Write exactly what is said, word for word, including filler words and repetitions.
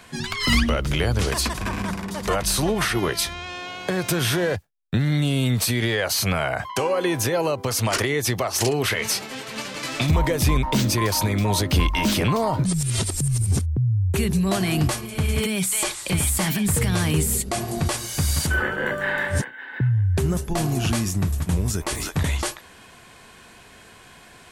Подглядывать? Подслушивать? Это же неинтересно. То ли дело посмотреть и послушать. Магазин интересной музыки и кино. Good morning. This is Seven Skies. Наполни жизнь музыкой.